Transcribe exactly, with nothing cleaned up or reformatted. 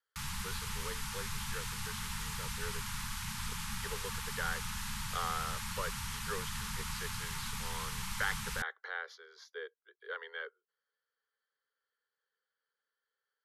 Listen, the way he plays this year, I think there's some teams out there that give a look at the guy. Uh, but he throws two pick sixes on back-to-back passes that, I mean, that